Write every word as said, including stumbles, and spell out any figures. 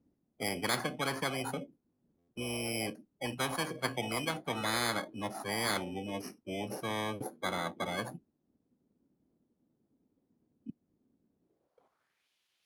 Eh, gracias por ese aviso. Y entonces, ¿recomiendas tomar, no sé, algunos cursos para, para eso?